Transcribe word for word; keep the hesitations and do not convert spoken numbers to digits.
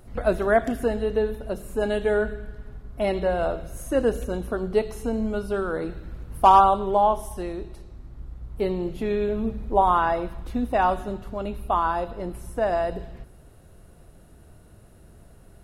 As a representative, a senator, and a citizen from Dixon, Missouri, filed a lawsuit in July two thousand twenty-five and said,